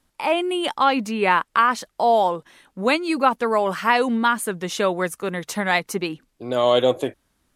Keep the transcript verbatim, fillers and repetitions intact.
any idea at all when you got the role how massive the show was going to turn out to be? No, I don't think